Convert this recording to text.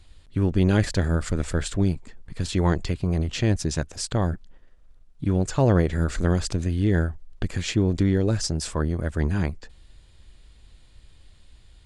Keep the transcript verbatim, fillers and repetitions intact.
You will be nice to her for the first week, because you aren't taking any chances at the start. You will tolerate her for the rest of the year, because she will do your lessons for you every night.